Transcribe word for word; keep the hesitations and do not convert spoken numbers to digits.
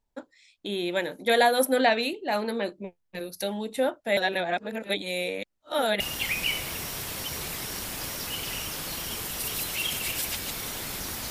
Y bueno, yo la dos no la vi, la uno me, me gustó mucho, pero la verdad mejor oye, ahora.